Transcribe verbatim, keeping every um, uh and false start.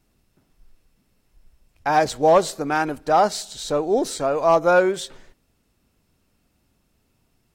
As was the man of dust, so also are those